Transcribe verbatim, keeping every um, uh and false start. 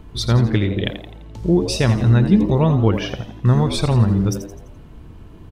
в своем калибре. У семь эн один урон больше, но его все равно не достаточно.